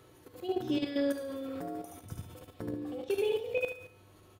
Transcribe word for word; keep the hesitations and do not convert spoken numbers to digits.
Thank you. Thank you, thank you.